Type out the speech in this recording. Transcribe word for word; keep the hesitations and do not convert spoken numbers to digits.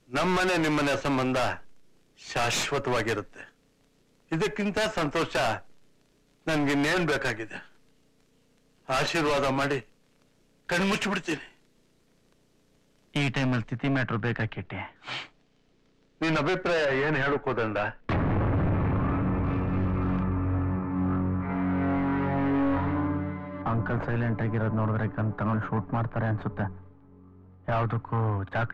ನಮ್ಮನೆ ನಿಮ್ಮನೆ ಸಂಬಂಧ ಶಾಶ್ವತವಾಗಿರುತ್ತೆ. ಇದಕ್ಕಿಂತ ಸಂತೋಷ ನನ್ಗಿನ್ನೇನ್ ಬೇಕಾಗಿದೆ? ಆಶೀರ್ವಾದ ಮಾಡಿ ಕಣ್ಮುಚ್ಚಿಬಿಡ್ತೀನಿ. ಈ ಟೈಮಲ್ಲಿ ತಿಥಿ ಮ್ಯಾಟ್ರು ಬೇಕಾಕಿಟ್ಟೆ. ನಿನ್ನ ಅಭಿಪ್ರಾಯ ಏನ್ ಹೇಳಕೋದಂಡ? ಅಂಕಲ್ ಸೈಲೆಂಟ್ ಆಗಿರೋದು ನೋಡಿದ್ರೆ ಗನ್ ತಗೊಂಡು ಶೂಟ್ ಮಾಡ್ತಾರೆ ಅನ್ಸುತ್ತೆ. ಯಾವುದಕ್ಕೂ ಜಾಗ